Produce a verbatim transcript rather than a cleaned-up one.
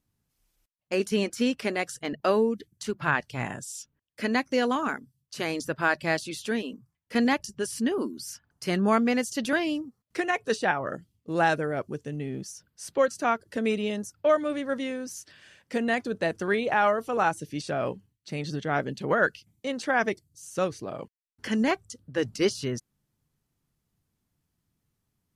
A T and T connects an ode to podcasts. Connect the alarm. Change the podcast you stream. Connect the snooze. ten more minutes to dream. Connect the shower. Lather up with the news. Sports talk, comedians, or movie reviews. Connect with that three-hour philosophy show. Change the drive into work. In traffic so slow. Connect the dishes.